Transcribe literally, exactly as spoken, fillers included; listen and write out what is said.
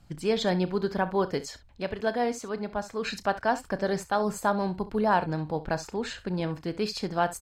Где же они будут работать? Я предлагаю сегодня послушать подкаст, который стал самым популярным по прослушиваниям в две тысячи двадцать